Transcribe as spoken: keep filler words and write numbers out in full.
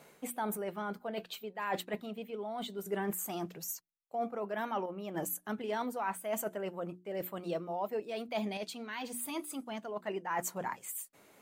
Estamos levando conectividade para quem vive longe dos grandes centros. Com o programa Alô Minas, ampliamos o acesso à telefonia móvel e à internet em mais de cento e cinquenta localidades rurais.